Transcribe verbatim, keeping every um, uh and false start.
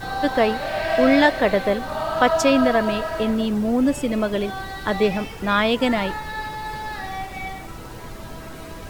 കൈ, ഉള്ള കടതൽ, പച്ചൈ നിറമേ എന്നീ മൂന്ന് സിനിമകളിൽ അദ്ദേഹം നായകനായി.